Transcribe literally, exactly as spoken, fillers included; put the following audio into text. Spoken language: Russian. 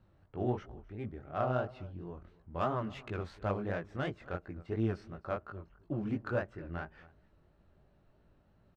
картошку, перебирать ее, баночки расставлять. Знаете, как интересно, как увлекательно.